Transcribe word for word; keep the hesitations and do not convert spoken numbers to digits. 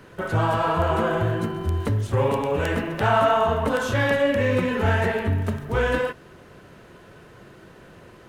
Time, strolling down the shady lane with